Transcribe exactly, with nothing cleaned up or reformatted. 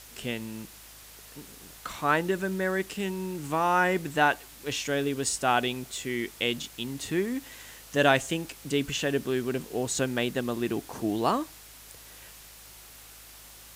kind of American vibe that Australia was starting to edge into, that I think Deeper Shade of Blue would have also made them a little cooler.